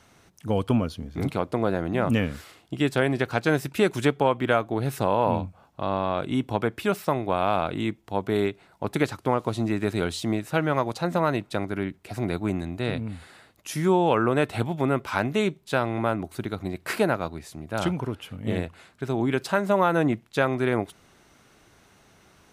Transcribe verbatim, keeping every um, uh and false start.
이거 어떤 말씀이세요? 이게 어떤 거냐면요. 네. 이게 저희는 이제 가짜뉴스 피해 구제법이라고 해서 음. 어, 이 법의 필요성과 이 법이 어떻게 작동할 것인지에 대해서 열심히 설명하고 찬성하는 입장들을 계속 내고 있는데 음. 주요 언론의 대부분은 반대 입장만 목소리가 굉장히 크게 나가고 있습니다. 지금 그렇죠. 예. 예. 그래서 오히려 찬성하는 입장들의 목